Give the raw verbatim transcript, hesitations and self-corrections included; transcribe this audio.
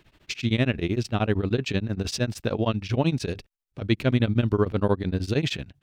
Christianity is not a religion in the sense that one joins it by becoming a member of an organization.